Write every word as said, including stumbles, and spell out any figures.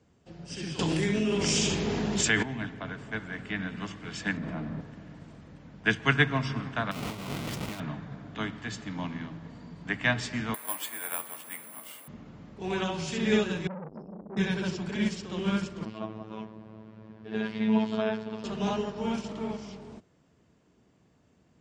Según el parecer de quienes los presentan, después de consultar al pueblo cristiano, doy testimonio de que han sido considerados dignos. Con el auxilio de Dios y de Jesucristo nuestro Salvador, elegimos a estos hermanos nuestros